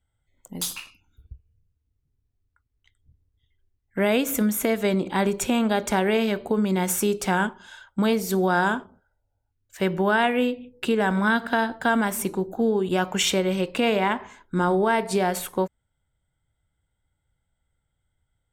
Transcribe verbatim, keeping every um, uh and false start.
Rais Museveni alitenga tarehe kumi na sita mwezi wa Februari kila mwaka kama sikukuu ya kusherehekea mauaji ya Askofu